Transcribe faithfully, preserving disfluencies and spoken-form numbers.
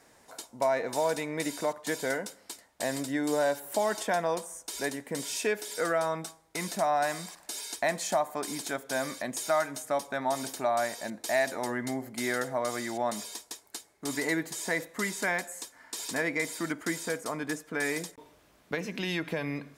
by avoiding MIDI clock jitter, and you have four channels that you can shift around in time and shuffle each of them and start and stop them on the fly and add or remove gear however you want. You'll be able to save presets, navigate through the presets on the display. Basically you can